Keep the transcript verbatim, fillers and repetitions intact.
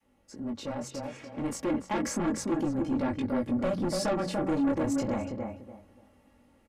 in the chest. And it's been excellent speaking with you, Doctor Griffin. Thank you so much for being with us today.